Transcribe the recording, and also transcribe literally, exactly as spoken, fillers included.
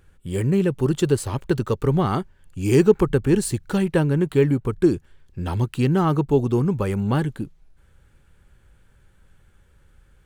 எண்ணெயில பொரிச்சத சாப்பிட்டதுக்கு அப்புறமா ஏகப்பட்ட பேரு சிக்காயிட்டாங்கன்னு கேள்விப்பட்டு நமக்கு என்ன ஆகப் போகுதோன்னு பயமா இருக்கு.